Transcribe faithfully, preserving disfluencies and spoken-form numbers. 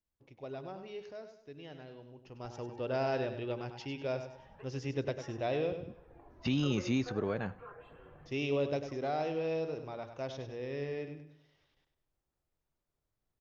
que con las más viejas tenían algo mucho más autoral, eran películas más chicas. No sé si viste Taxi Driver. Sí, sí, súper buena. Sí, igual Taxi Driver, Malas calles de él.